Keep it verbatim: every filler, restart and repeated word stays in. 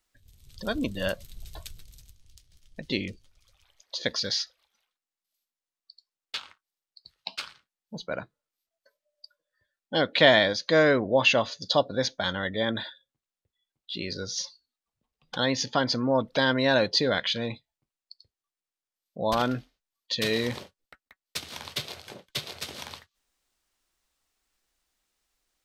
Do I have any dirt? I do. Let's fix this. That's better. Okay, let's go wash off the top of this banner again. Jesus. I need to find some more damn yellow too, actually. One, two.